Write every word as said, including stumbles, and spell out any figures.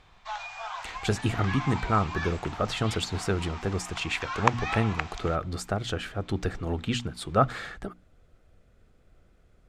Przez ich ambitny plan, by do roku dwa tysiące czterdziestego dziewiątego stać się światową potęgą, która dostarcza światu technologiczne cuda,